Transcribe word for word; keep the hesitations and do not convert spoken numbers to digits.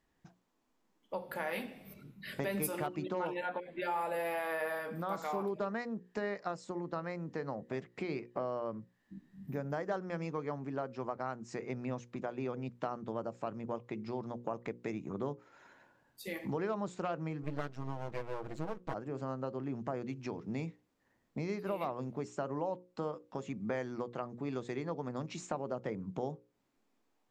Ok, perché penso non in capitò. maniera conviviale, No, pacata. assolutamente, assolutamente no, perché eh, io andai dal mio amico che ha un villaggio vacanze e mi ospita lì ogni tanto, vado a farmi qualche giorno, qualche periodo. Sì, Voleva mostrarmi il villaggio nuovo che avevo preso col padre, io sono andato lì un paio di giorni, mi ritrovavo sì, in questa roulotte così bello, tranquillo, sereno come non ci stavo da tempo.